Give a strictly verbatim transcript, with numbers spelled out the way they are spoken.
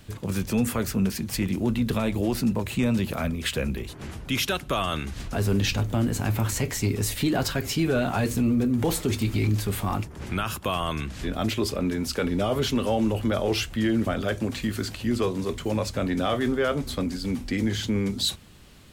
Oppositionsfraktion ist die C D U. Die drei Großen blockieren sich eigentlich ständig. Die Stadtbahn. Also eine Stadtbahn ist einfach sexy, ist viel attraktiver, als mit dem Bus durch die Gegend zu fahren. Nachbarn. Den Anschluss an den skandinavischen Raum noch mehr ausspielen. Mein Leitmotiv ist, Kiel soll unser Tor nach Skandinavien werden. Von diesem dänischen